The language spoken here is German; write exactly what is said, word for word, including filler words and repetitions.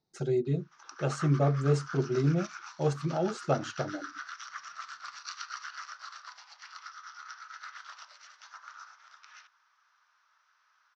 Rede, dass Simbabwes Probleme aus dem Ausland stammen.